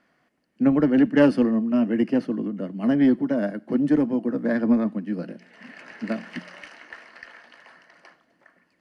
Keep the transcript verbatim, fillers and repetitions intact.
இன்னும் கூட வெளிப்படையாக சொல்லணும்னா வேடிக்கையாக சொல்லுதுன்றார். மனைவியை கூட கொஞ்சிறப்போ கூட வேகமாக தான் கொஞ்சுவார்.